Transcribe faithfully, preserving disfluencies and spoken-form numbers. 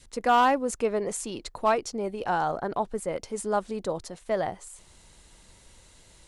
Guy was given a seat quite near the Earl and opposite his lovely daughter Phyllis.